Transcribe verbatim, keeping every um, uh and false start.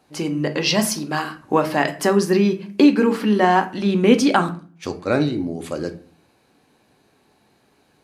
جسيمة. وفاء التوزري إيغروفلا لميدي أن. شكرا لمفادة